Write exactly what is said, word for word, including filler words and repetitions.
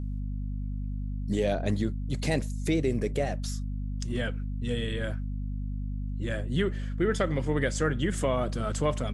Yeah, and you you can't fit in the gaps. Yeah, yeah, yeah, yeah. Yeah, you. We were talking before we got started. You fought uh, twelve times.